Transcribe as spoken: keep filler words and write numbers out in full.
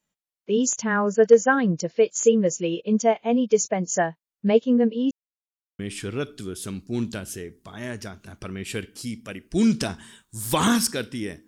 These towels are designed to fit seamlessly into any dispenser, making them easy. परमेश्वरत्व संपूर्णता से पाया जाता है, परमेश्वर की परिपूर्णता वास करती है